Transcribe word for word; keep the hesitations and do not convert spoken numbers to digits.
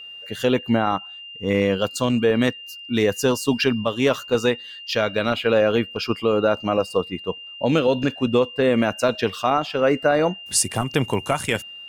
כחלק מהרצון באמת לייצר סוג של בריח כזה, שההגנה של היריב פשוט לא יודעת מה לעשות איתו. עומר, עוד נקודות מהצד שלך שראית היום? סיכמתם כל כך יפה.